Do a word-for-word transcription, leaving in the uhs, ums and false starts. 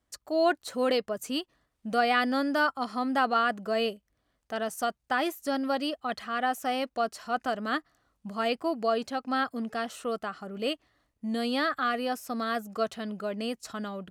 court छोडेपछि, दयानन्द अहमदाबाद गए तर सत्ताइस जनवरी अठार सय पचहत्तरमा भएको बैठकमा उनका श्रोताहरूले नयाँ आर्य समाज गठन गर्ने छनौट